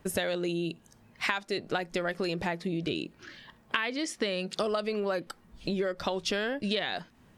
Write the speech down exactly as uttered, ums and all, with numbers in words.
necessarily have to like directly impact who you date. I just think or loving like your culture. Yeah.